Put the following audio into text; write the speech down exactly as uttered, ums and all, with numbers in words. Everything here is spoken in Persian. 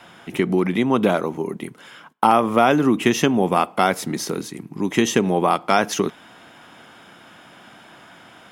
که بریدیم و در آوردیم. اول روکش موقت میسازیم. روکش موقت رو